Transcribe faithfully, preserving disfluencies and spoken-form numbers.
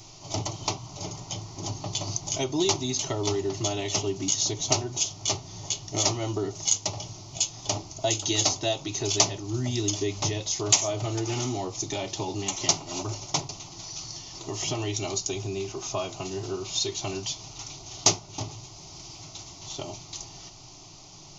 I believe these carburetors might actually be six hundreds. I don't remember if I guessed that because they had really big jets for a five hundred in them, or if the guy told me. I can't remember. But for some reason I was thinking these were five hundred or six hundreds. So